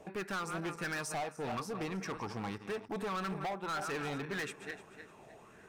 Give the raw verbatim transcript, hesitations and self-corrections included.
P tarzında bir temaya sahip olması benim çok hoşuma gitti. Bu temanın Borderlands evreniyle birleşmiş